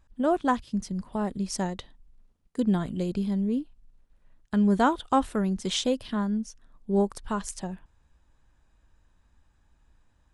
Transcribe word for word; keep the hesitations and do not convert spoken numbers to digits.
Lord Lackington quietly said, "Good night, Lady Henry," and without offering to shake hands, walked past her.